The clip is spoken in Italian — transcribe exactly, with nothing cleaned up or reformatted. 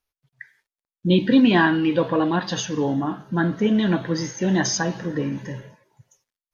Nei primi anni dopo la marcia su Roma mantenne una posizione assai prudente.